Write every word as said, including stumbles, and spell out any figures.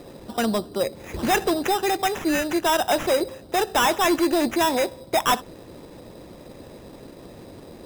आपण बघतोय. जर तुमच्याकडे पण सीएनजी कार असेल तर काय काळजी घ्यायची आहे ते